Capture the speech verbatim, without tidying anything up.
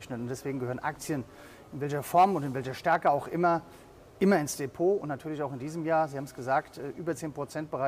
Und deswegen gehören Aktien in welcher Form und in welcher Stärke auch immer, immer ins Depot und natürlich auch in diesem Jahr, Sie haben es gesagt, über zehn Prozent bereits.